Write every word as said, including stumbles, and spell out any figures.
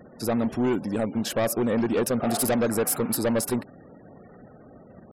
zusammen am Pool, die hatten Spaß ohne Ende, die Eltern haben sich zusammen da gesetzt, konnten zusammen was trinken.